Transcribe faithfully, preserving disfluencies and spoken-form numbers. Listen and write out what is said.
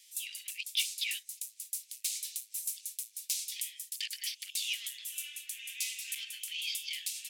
його відчуття. Так несподівано опали листя.